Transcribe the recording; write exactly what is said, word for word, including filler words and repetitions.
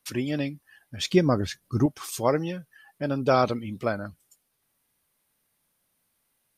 feriening, in skjinmakkersgroep foarmje en in datum ynplanne.